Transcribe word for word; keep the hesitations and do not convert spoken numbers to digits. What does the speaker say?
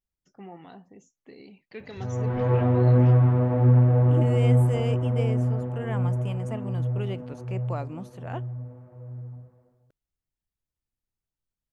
Es como más, este, creo que más de programador. ¿Y de ese, y de esos programas tienes algunos proyectos que puedas mostrar?